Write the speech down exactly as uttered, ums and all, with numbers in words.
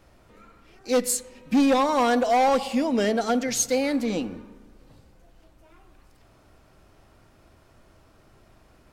It's beyond all human understanding.